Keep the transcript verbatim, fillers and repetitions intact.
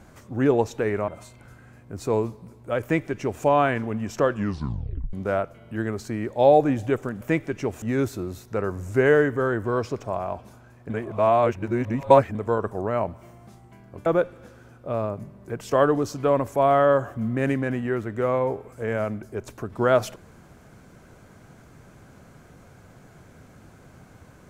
real estate on us. And so I think that you'll find when you start using that you're going to see all these different, think that you'll uses that are very, very versatile in the, in the vertical realm. But uh, it started with Sedona Fire many, many years ago, and it's progressed